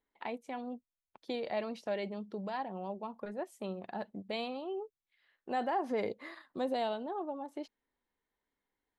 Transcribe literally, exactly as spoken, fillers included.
Aí tinha um que era uma história de um tubarão, alguma coisa assim, a- bem nada a ver. Mas aí ela, não, vamos assistir.